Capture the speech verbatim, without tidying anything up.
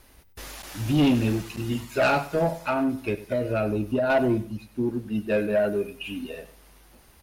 Viene utilizzato anche per alleviare i disturbi delle allergie.